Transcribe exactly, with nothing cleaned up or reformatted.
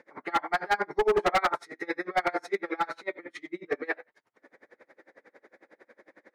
car Madame Gauzois s'était débarrassée de l'ancien préjudice de Berthe.